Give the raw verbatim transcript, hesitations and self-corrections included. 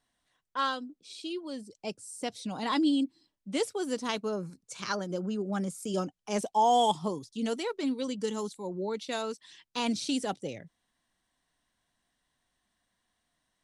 Um, she was exceptional. And I mean, this was the type of talent that we would want to see on as all hosts. You know, there have been really good hosts for award shows, and she's up there.